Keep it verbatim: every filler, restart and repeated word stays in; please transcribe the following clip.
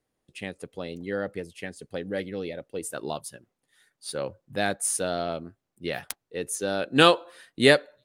a chance to play in Europe. He has a chance to play regularly at a place that loves him. So that's, um, yeah, it's uh, no, yep.